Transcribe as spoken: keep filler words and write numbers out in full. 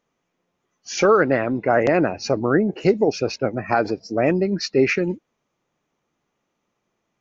Suriname Guyana Submarine Cable System has its landing station